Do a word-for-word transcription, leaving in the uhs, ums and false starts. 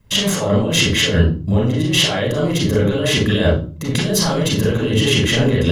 formal शिक्षण म्हणजेच शाळेत आमी चित्रकला शिकल्यात तितलेंच हांवें चित्रकलेचें शिक्षण घेतलें